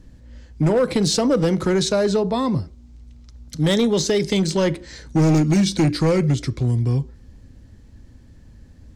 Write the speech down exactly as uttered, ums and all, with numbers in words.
Nor can some of them criticize Obama. Many will say things like, well, at least they tried, Mister Palumbo.